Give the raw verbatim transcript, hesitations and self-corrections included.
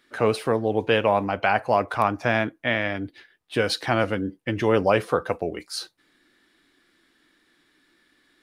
coast for a little bit on my backlog content and just kind of en- enjoy life for a couple of weeks.